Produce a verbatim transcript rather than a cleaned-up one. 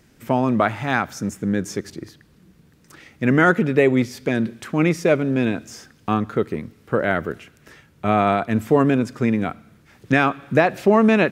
fallen by half since the mid sixties. In America today, we spend twenty-seven minutes on cooking per average, uh, and four minutes cleaning up. Now, that four-minute